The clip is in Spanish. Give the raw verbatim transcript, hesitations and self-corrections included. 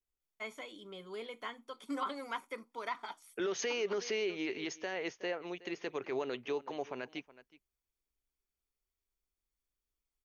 esa y me duele tanto que no hagan más temporadas. Lo sé, no sé, y, y está, está muy triste porque, bueno, yo como fanático